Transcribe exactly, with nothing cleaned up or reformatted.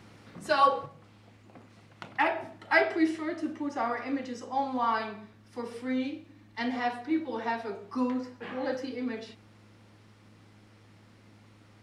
So I, I prefer to put our images online for free and have people have a good quality image.